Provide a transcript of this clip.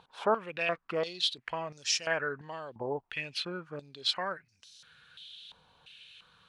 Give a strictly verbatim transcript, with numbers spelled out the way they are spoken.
Servadac gazed upon the shattered marble, pensive and disheartened.